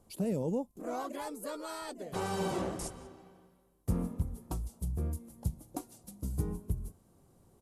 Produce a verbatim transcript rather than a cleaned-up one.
Šta je ovo? Program za mlade!